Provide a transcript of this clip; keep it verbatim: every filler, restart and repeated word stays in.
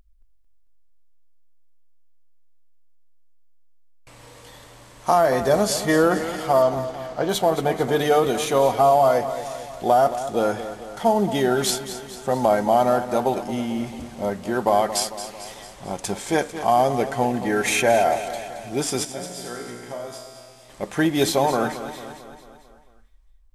Hi, Dennis here. Um, I just wanted to make a video to show how I lapped the cone gears from my Monarch Double E uh, gearbox uh, to fit on the cone gear shaft. This is necessary because a previous owner